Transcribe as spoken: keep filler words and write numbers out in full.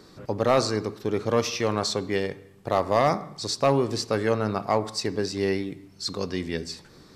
Obrazy, do których rości ona sobie prawa, zostały wystawione na aukcję bez jej zgody i wiedzy.